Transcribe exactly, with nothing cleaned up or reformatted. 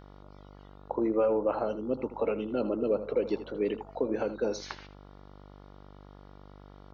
kubibarura hanyuma dukorana inama n'abaturage tubereka uko bihagaze.